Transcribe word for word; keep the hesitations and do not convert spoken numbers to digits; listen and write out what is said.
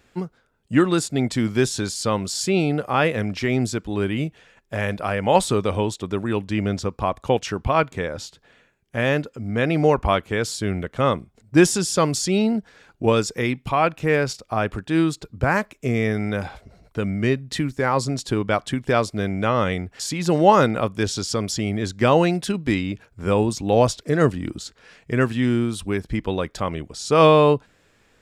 You're listening to This Is Some Scene. I am James Ippoliti, and I am also the host of the Real Demons of Pop Culture podcast, and many more podcasts soon to come. This Is Some Scene was a podcast I produced back in the mid two thousands to about two thousand nine. Season one of This Is Some Scene is going to be those lost interviews. Interviews with people like Tommy Wiseau,